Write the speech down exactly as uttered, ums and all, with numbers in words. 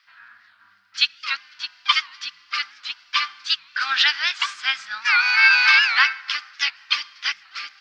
Tic, tic, tic, tic, tic, quand j'avais seize ans. Tac, tac, tac.